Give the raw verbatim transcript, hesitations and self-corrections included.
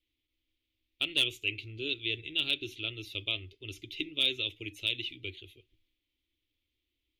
Andersdenkende werden innerhalb des Landes verbannt, und es gibt Hinweise auf polizeiliche Übergriffe.